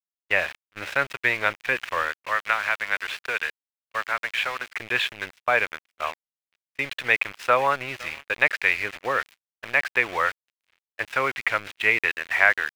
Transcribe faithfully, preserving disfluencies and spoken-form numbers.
Yes, in the sense of being unfit for it, or of not having understood it, or of having shown his condition in spite of himself, seems to make him so uneasy that next day he is worse, and next day worse, and so he becomes jaded and haggard,